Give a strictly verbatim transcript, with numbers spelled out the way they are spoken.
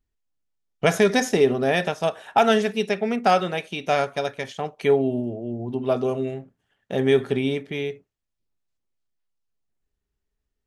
Vai sair o terceiro, né? Tá só... Ah, não, a gente já tinha até comentado, né? Que tá aquela questão, porque o, o dublador é, um, é meio creepy.